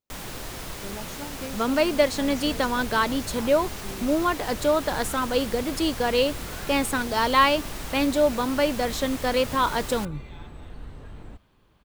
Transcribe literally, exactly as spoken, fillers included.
बम्बई दर्शन जी तव्हां गाॾी छॾियो, मूं वटि अचो त असां ॿई गॾिजी करे कंहिं सां ॻाल्हाए पंहिंजो बम्बई दर्शन करे था अचूं।